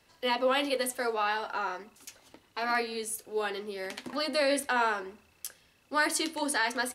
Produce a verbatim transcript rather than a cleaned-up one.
And I've been wanting to get this for a while. Um, I've already used one in here. I believe there's um, one or two full-size mascaras.